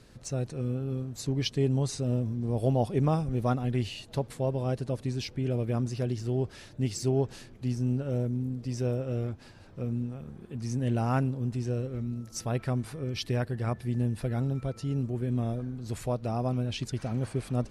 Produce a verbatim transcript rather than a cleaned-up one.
Zeit äh, zugestehen muss, äh, warum auch immer. Wir waren eigentlich top vorbereitet auf dieses Spiel, aber wir haben sicherlich so nicht so diesen ähm, diese äh, diesen Elan und diese ähm, Zweikampfstärke gehabt wie in den vergangenen Partien, wo wir immer sofort da waren, wenn der Schiedsrichter angepfiffen hat.